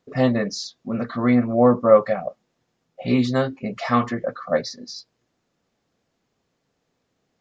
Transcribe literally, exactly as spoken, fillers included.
independence when the Korean War broke out, Haijin encountered a crisis.